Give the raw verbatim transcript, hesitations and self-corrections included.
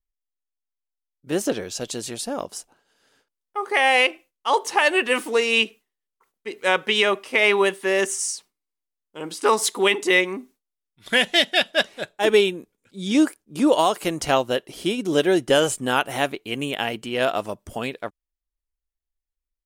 visitors such as yourselves. Okay, I'll tentatively be, uh, be okay with this. I'm still squinting. I mean, you you all can tell that he literally does not have any idea of a point of